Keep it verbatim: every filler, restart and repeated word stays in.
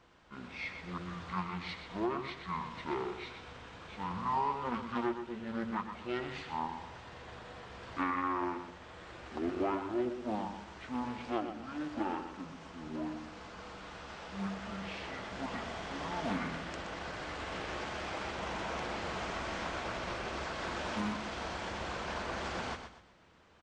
It's when you do this gesture test. So here I'm going to get up a little bit closer, and while my helper turns that wheel back and forth, we can see pretty clearly